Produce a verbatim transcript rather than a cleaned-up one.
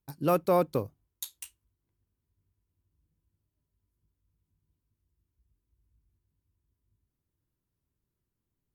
lọ́tọ̀ọ̀tọ̀.